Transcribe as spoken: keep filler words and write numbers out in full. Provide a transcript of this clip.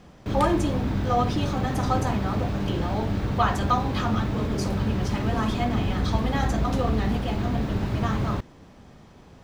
เพราะว่าจริงๆเราว่าพี่เขาน่าจะเข้าใจเนาะปกติแล้วกว่าจะต้องทำอาร์ตเวิร์กหรือส่งผลิตมาใช้เวลาแค่ไหนอ่ะเขาไม่น่าจะต้องโยนงานให้แกถ้ามันเป็นไปไม่ได้หรอก